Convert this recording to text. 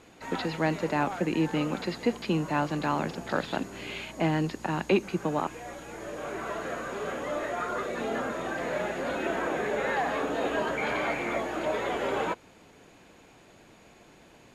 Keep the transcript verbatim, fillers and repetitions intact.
which is rented out for the evening, which is fifteen thousand dollars a person, and uh, eight people up.